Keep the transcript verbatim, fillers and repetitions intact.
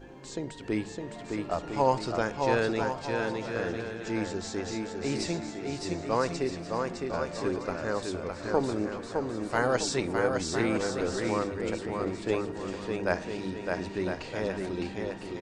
Seems to be, seems to be a part of that journey, journey, journey. Jesus is eating, eating, invited, invited uh, to the house of a prominent, prominent Pharisee. Where we read verse one, chapter one, that he that is being carefully, carefully